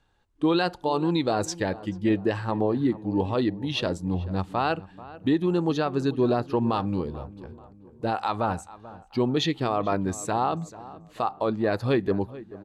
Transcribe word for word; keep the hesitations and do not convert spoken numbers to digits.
دولت قانونی وضع کرد که گرد همایی گروه‌های بیش از نه نفر بدون مجوز دولت را ممنوع اعلام کرد. در عوض جنبش کمربند سبز فعالیت‌های دموکراسی